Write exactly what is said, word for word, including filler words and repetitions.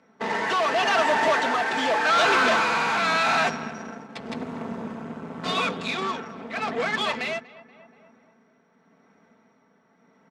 I got a report to my P O. Let me go. Fuck you! Get a word, man!